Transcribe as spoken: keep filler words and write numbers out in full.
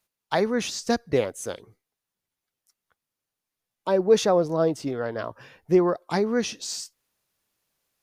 Irish step dancing. I wish I was lying to you right now. They were Irish